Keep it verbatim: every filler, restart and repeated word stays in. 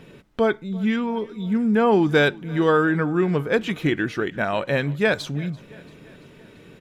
But you you know that you are in a room of educators right now, and yes, we